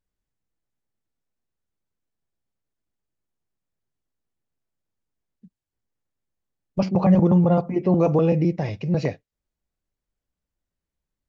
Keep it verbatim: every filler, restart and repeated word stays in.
Mas, bukannya Gunung Merapi itu nggak boleh ditaikin, Mas ya?